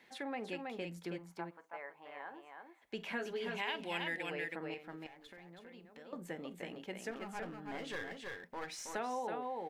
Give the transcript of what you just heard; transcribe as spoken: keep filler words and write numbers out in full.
classroom and get kids doing stuff with their hands. Because, because we have we wandered, have wandered away from manufacturing. Nobody builds anything. Kids don't know how to measure or sew.